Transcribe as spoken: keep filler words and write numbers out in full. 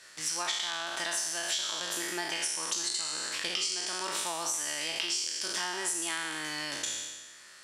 zwłaszcza teraz we wszechobecnych mediach społecznościowych, jakieś metamorfozy, jakieś totalne zmiany